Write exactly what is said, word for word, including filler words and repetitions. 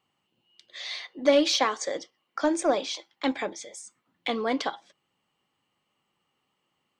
They shouted consolation and promises, and went off.